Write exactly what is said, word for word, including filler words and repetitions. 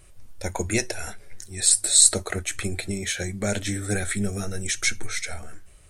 "Ta kobieta jest stokroć piękniejsza i bardziej wyrafinowana, niż przypuszczałem."